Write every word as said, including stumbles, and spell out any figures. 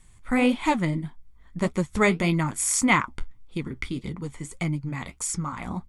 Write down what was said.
"Pray heaven that the thread may not snap," he repeated with his enigmatic smile.